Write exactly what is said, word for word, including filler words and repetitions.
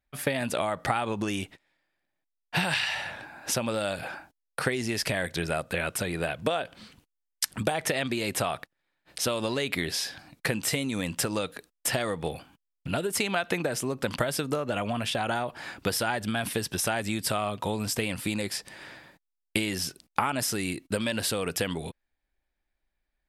fans are probably some of the craziest characters out there, I'll tell you that. But back to N B A talk. So the Lakers continuing to look terrible. Another team I think that's looked impressive, though, that I want to shout out, besides Memphis, besides Utah, Golden State, and Phoenix, is honestly the Minnesota Timberwolves.